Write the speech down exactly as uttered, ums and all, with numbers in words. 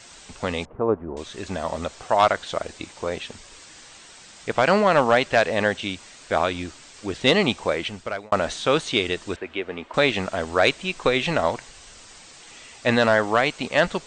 zero point eight kilojoules is now on the product side of the equation. If I don't want to write that energy value within an equation, but I want to associate it with a given equation, I write the equation out, and then I write the enthalpy